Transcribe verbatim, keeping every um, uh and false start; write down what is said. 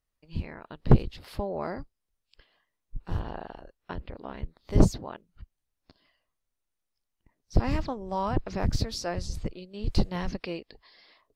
here on page four, uh, underline this one. So I have a lot of exercises that you need to navigate